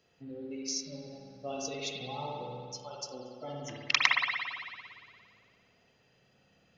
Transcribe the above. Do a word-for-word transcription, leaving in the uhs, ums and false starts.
and release an improvisational album entitled Frenzy.